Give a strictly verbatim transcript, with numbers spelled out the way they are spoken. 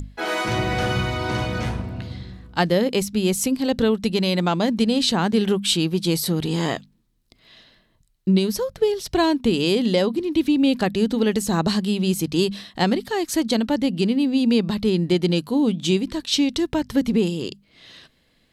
අද S B S Sinhala ප්‍රවෘත්තිගෙනන මම දිනේෂා දිල්රුක්ෂී Wijesuriya. New south Wales ප්‍රාන්තයේ ලැබුගිනි නිවීමේ කටයුතු වලට සහභාගී වී සිටි ඇමරිකා එක්සත් ජනපදයේ ගිනි නිවීමේ බටෙන් දෙදෙනෙකු ජීවිතක්ෂයට පත්ව තිබේ.